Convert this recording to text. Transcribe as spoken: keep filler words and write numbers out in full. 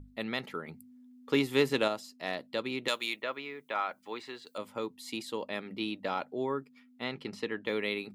and mentoring, please visit us at w w w dot voices of hope cecil m d dot org and consider donating